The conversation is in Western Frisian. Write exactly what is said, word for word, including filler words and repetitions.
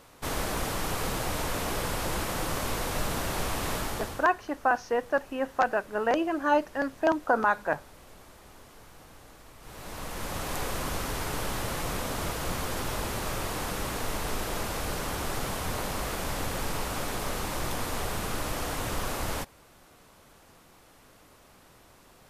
De fraksjefoarsitter hie foar de gelegenheid in filmke makke.